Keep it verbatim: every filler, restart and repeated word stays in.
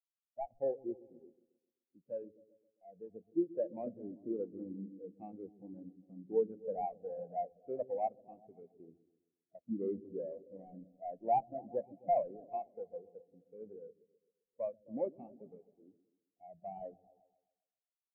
that whole issue, because uh, there's a tweet that Marjorie Taylor Greene, the congresswoman from Georgia, put out there that stirred up a lot of controversy a few days ago. And uh, last night, Jesse Kelly, a talk show host that's conservative, sparked some more controversy uh, by